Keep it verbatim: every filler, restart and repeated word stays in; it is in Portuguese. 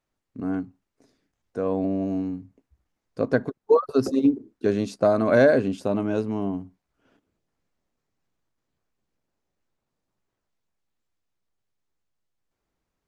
né? Então, tô até curioso, assim, que a gente tá no... É, a gente tá no mesmo...